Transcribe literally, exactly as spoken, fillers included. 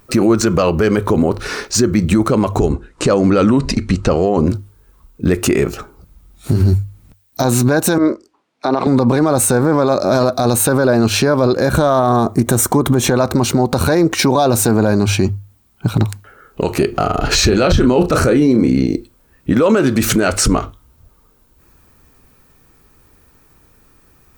תראו את זה בהרבה מקומות, זה בדיוק המקום, כי האומללות היא פתרון לכאב. אז בעצם אנחנו מדברים על הסבל, על, על, על הסבל האנושי, אבל איך ההתעסקות בשאלת משמעות החיים קשורה לסבל האנושי? איך אנחנו? אוקיי, השאלה של מהות החיים היא, היא לא עומדת בפני עצמה.